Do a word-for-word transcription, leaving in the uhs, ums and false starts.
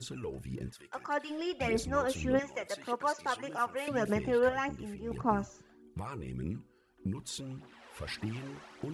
Accordingly, there is no assurance that the proposed public offering will materialize in due course. Wahrnehmen, nutzen, verstehen und